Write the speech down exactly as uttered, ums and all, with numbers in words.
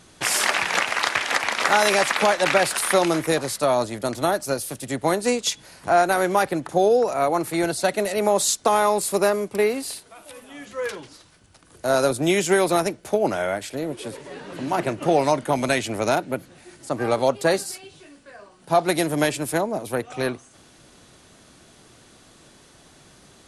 I think that's quite the best film and theatre styles you've done tonight, so that's fifty-two points each. Uh, now with Mike and Paul, uh, one for you in a second. Any more styles for them, please? Newsreels. Uh, there was newsreels and I think porno, actually, which is, for Mike and Paul, an odd combination for that, but some people have odd tastes. Information film. Public information film, that was very clearly...